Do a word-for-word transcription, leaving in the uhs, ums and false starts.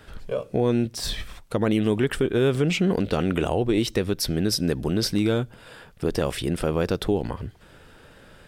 Ja. Und kann man ihm nur Glück äh, wünschen. Und dann glaube ich, der wird zumindest in der Bundesliga, wird er auf jeden Fall weiter Tore machen.